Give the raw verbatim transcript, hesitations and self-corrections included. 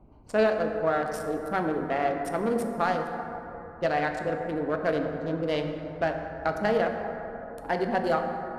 So I got like four hours sleep, so I'm really bad. So I'm really surprised that I actually got a pretty good workout in the gym today. But I'll tell you, I did have the